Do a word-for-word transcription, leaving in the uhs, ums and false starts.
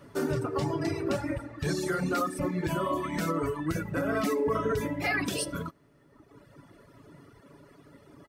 If you're not familiar with that word,